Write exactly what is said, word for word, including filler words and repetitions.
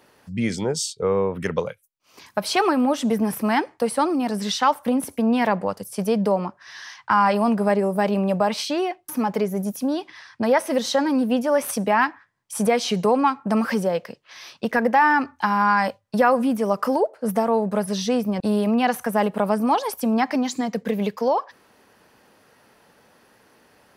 бизнес э, в Гербалайф? Вообще мой муж бизнесмен, то есть он мне разрешал, в принципе, не работать, сидеть дома. А, и он говорил: вари мне борщи, смотри за детьми. Но я совершенно не видела себя сидящей дома домохозяйкой. И когда а, я увидела клуб «Здоровый образ жизни», и мне рассказали про возможности, меня, конечно, это привлекло.